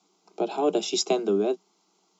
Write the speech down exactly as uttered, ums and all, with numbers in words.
But how does she stand the wet?